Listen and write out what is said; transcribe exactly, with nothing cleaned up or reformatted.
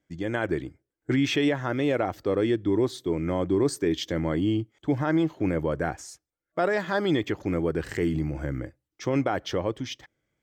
دیگه نداریم. ریشه همه رفتارهای درست و نادرست اجتماعی تو همین خانواده است. برای همینه که خانواده خیلی مهمه، چون بچه‌ها توش